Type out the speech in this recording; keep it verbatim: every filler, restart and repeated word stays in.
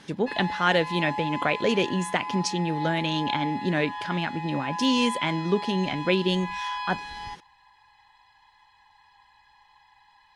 your book, and part of, you know, being a great leader is that continual learning and, you know, coming up with new ideas and looking and reading. Uh,